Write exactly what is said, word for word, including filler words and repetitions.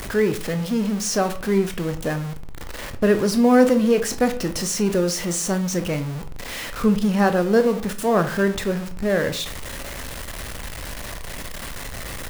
grief, and he himself grieved with them. But it was more than he expected to see those his sons again, whom he had a little before heard to have perished.